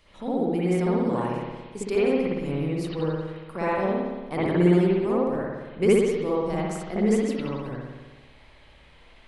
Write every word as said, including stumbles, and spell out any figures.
Home in his own life, his daily companions were Crackle and Amelia Roper, Missus Lopex and Missus Roper.